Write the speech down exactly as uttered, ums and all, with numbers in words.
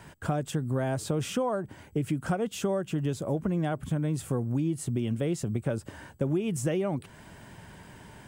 cut your grass so short. If you cut it short, you're just opening the opportunities for weeds to be invasive, because the weeds, they don't